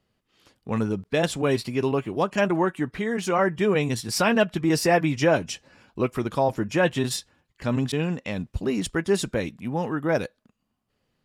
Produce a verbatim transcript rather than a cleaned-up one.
One of the best ways to get a look at what kind of work your peers are doing is to sign up to be a Savvy Judge. Look for the call for judges coming soon, and please participate. You won't regret it.